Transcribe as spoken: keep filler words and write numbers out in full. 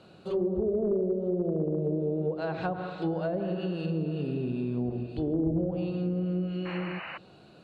أحق أن يرضوه إن